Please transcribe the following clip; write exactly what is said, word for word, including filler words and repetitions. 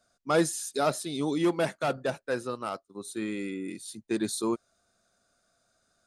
Mas, assim, o, e o mercado de artesanato? Você se interessou?